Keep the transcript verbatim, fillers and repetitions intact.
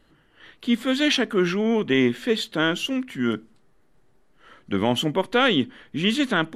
qui faisait chaque jour des festins somptueux. Devant son portail gisait un